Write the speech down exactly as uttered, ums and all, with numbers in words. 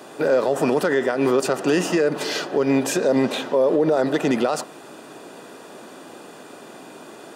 rauf und runter gegangen wirtschaftlich und ähm, ohne einen Blick in die Glaskugel